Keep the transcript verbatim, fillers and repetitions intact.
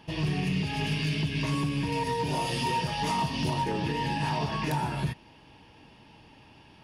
One with a problem, wondering how I got